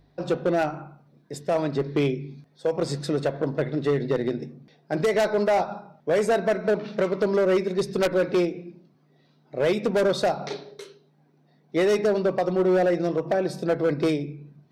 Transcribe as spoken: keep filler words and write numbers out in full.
చొప్పున ఇస్తామని చెప్పి సూపర్ సిక్స్లో చెప్పడం ప్రకటన చేయడం జరిగింది. అంతేకాకుండా వైఎస్ఆర్ ప్రభుత్వంలో రైతులకు ఇస్తున్నటువంటి రైతు భరోసా ఏదైతే ఉందో పదమూడు వేల ఐదు వందల రూపాయలు ఇస్తున్నటువంటి